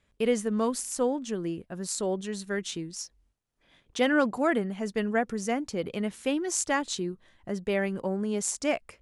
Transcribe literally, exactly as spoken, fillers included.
It is the most soldierly of a soldier's virtues. General Gordon has been represented in a famous statue as bearing only a stick.